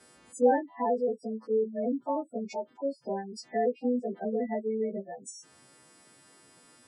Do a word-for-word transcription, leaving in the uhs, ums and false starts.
Flood hazards include rainfall from tropical storms, hurricanes, and other heavy rain events.